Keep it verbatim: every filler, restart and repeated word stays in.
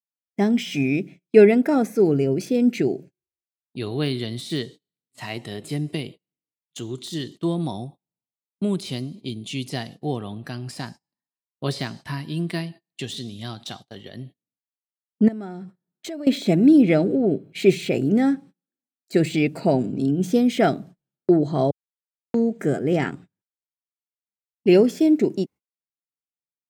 当时有人告诉刘先主，有位人士才德兼备，足智多谋，目前隐居在卧龙岗上，我想他应该就是你要找的人。那么这位神秘人物是谁呢？就是孔明先生，武侯诸葛亮。刘先主一